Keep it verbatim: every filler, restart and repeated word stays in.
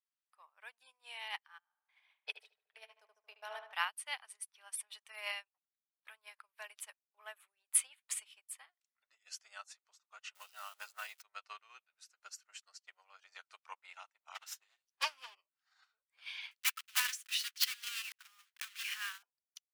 jako rodině a je to bývalé práce a zjistila jsem, že to je pro ně jako velice ulevující v psychice. Jestli nějací posluchači možná neznají tu metodu, kdybyste bez stručnosti mohla říct, jak to probíhá, ty pársy. Mm-hmm. Tak párs šetření probíhá